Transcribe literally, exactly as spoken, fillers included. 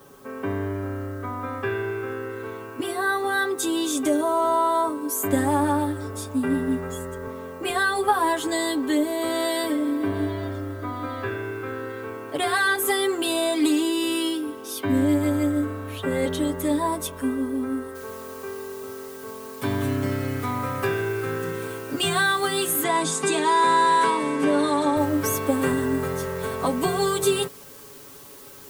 Miałam dziś dostać list, miał ważny być. Razem mieliśmy przeczytać go. Miałeś za ścianą spać, obudzić